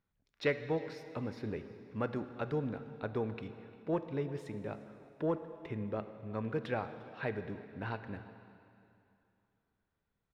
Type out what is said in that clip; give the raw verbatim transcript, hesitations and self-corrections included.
checkbox ꯑꯃꯁꯨ ꯂꯩ, ꯃꯗꯨ ꯑꯗꯣꯝꯅ ꯑꯗꯣꯝꯒꯤ ꯄꯣꯠ ꯂꯩꯕꯁꯤꯡꯗ ꯄꯣꯠ ꯊꯤꯟꯕ ꯉꯝꯒꯗ꯭ꯔꯥ ꯍꯥꯏꯕꯗꯨ ꯅꯍꯥꯛꯅ